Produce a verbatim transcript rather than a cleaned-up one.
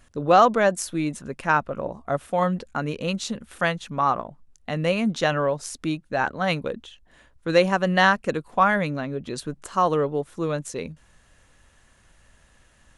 The well-bred Swedes of the capital are formed on the ancient French model, and they in general speak that language, for they have a knack at acquiring languages with tolerable fluency.